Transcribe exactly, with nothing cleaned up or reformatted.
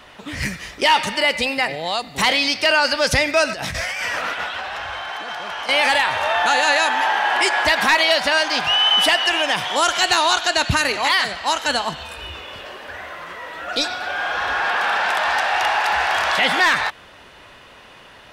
Ya qidratingdan. Parilikka rozi bo'lsang bo'ldi. Ey qara. Ha, yo, yo. Bitta pari yo'saldik. Ushab tur buni. Orqada, orqada pari, orqada. Chashma.